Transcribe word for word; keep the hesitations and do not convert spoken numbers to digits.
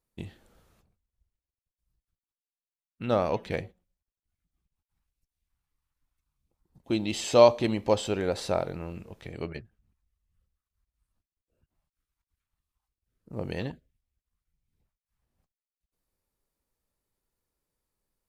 Sì. No, ok. Quindi so che mi posso rilassare. non- Ok, va bene. Va bene.